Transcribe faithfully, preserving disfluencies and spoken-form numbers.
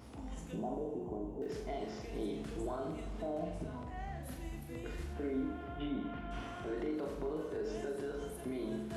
Number sequence is S A one four six three G. The date of birth is thirtieth May